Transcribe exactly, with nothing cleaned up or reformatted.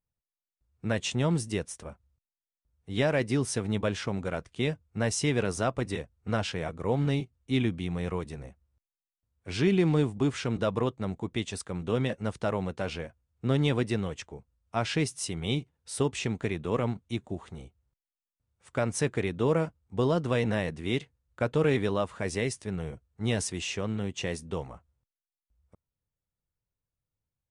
Начнем с детства. Я родился в небольшом городке на северо-западе нашей огромной и любимой родины. Жили мы в бывшем добротном купеческом доме на втором этаже, но не в одиночку, а шесть семей с общим коридором и кухней. В конце коридора была двойная дверь, которая вела в хозяйственную, неосвещенную часть дома.